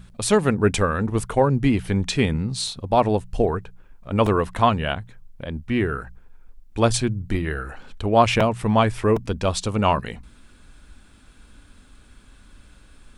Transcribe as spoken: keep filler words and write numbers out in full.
A servant returned with corned beef in tins, a bottle of port, another of cognac, and beer. Blessed beer, to wash out from my throat the dust of an army.